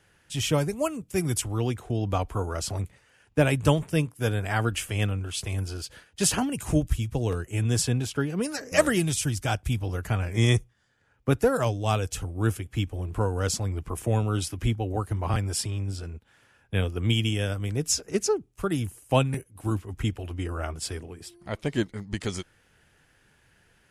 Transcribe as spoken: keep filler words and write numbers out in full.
show. I think one thing that's really cool about pro wrestling that I don't think that an average fan understands is just how many cool people are in this industry. I mean, every industry's got people that are kind of eh, but there are a lot of terrific people in pro wrestling, the performers, the people working behind the scenes, and you know, the media. I mean, it's it's a pretty fun group of people to be around, to say the least. I think it because it